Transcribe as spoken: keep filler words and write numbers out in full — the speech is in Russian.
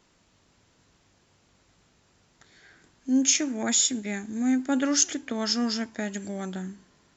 ничего себе моей подружки тоже уже пять года